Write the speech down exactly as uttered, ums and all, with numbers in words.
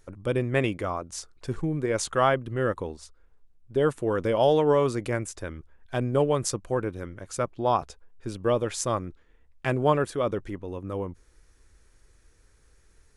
but in many gods, to whom they ascribed miracles. Therefore they all arose against him, and no one supported him except Lot, his brother's son, and one or two other people of no importance.